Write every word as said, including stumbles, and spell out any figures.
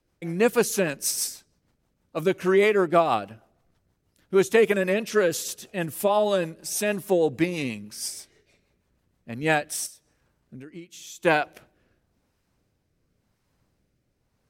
magnificence of the Creator God, who has taken an interest in fallen, sinful beings. And yet, under each step